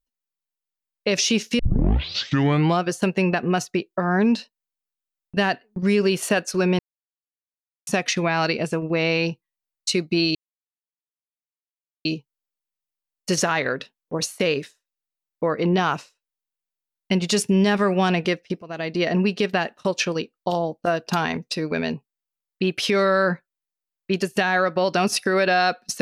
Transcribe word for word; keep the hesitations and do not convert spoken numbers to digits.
if she feels love is something that must be earned, that really sets women sexuality as a way to be desired or safe or enough. And you just never want to give people that idea. And we give that culturally all the time to women. Be pure, be desirable, don't screw it up.